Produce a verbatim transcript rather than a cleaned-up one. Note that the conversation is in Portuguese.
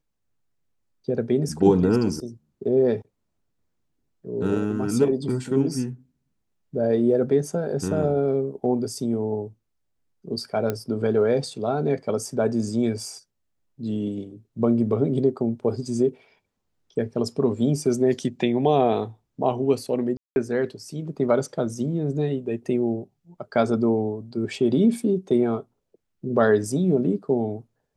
que era bem nesse contexto, Bonanza? assim. É, o- uma Ah, série não, de eu acho que eu não filmes. vi. Daí era bem essa, essa Ah, onda, assim, o, os caras do Velho Oeste lá, né? Aquelas cidadezinhas de Bang Bang, né? Como posso dizer, que é aquelas províncias, né? Que tem uma, uma rua só no meio do deserto, assim, daí tem várias casinhas, né? E daí tem o, a casa do, do xerife, tem a- um barzinho ali com